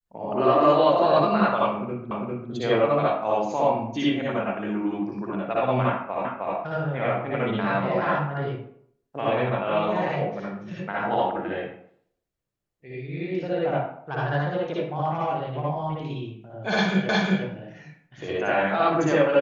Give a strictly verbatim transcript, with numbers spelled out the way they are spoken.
อ๋อแล้วแล้วก็ตอนหมักก่อนคุณคุณเชลเราต้องแบบเอาซ่อมจิ้มให้มันแบบเป็นรูๆๆแล้วก็หมักต่อหมักต่อให้แบบให้มันมีน้ำออกมาเราไม่หมักเราโขกมันน้ำออกหมดเลยเออก็เลยแบบหลังจากนั้นก็เลยเก็บหม้อทอดเลยเพราะหม้อไม่ดีเออเสียใจครับคุณเชล